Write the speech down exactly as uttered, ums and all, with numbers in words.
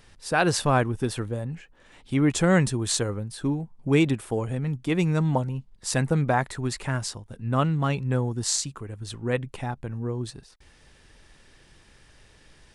Satisfied with this revenge, he returned to his servants, who waited for him, and giving them money, sent them back to his castle, that none might know the secret of his red cap and roses.